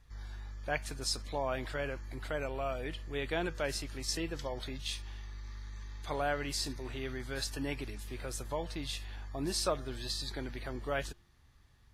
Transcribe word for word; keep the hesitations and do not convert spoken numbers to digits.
back to the supply and create a, and create a load, we are going to basically see the voltage polarity symbol here reverse to negative, because the voltage on this side of the resistor is going to become greater